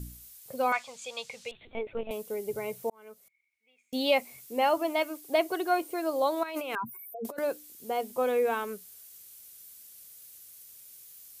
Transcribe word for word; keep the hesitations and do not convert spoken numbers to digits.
because I reckon Sydney could be potentially heading through the grand final this year. Melbourne, they've they've got to go through the long way now. They've got to they've got to um